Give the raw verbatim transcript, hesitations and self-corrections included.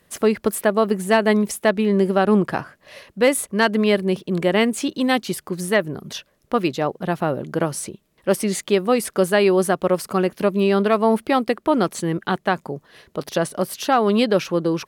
swoich podstawowych zadań w stabilnych warunkach, bez nadmiernych ingerencji i nacisków z zewnątrz, powiedział Rafael Grossi. Rosyjskie wojsko zajęło zaporowską elektrownię jądrową w piątek po nocnym ataku. Podczas ostrzału nie doszło do uszkodzenia